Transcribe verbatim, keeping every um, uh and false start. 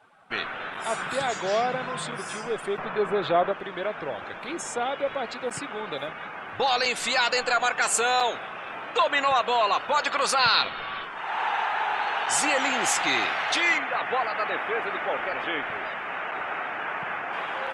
Até agora não surtiu o efeito desejado a primeira troca. Quem sabe a partir da segunda, né? Bola enfiada entre a marcação. Dominou a bola, pode cruzar. Zielinski tira a bola da defesa de qualquer jeito.